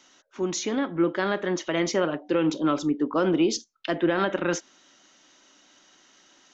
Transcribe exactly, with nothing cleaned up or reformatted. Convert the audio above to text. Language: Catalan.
Funciona blocant la transferència d'electrons en els mitocondris, aturant la respiració.